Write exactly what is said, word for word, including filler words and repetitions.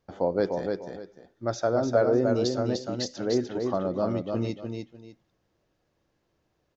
متفاوته. مثلا برای نیسان ایکس تریل تو کانادا میتونید